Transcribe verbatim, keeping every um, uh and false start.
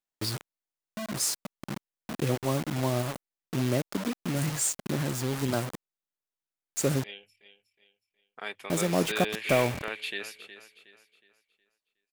é uma, uma, um método, mas não resolve nada. Sabe? Sim, sim, sim, sim. Ah, então mas é mal de capital.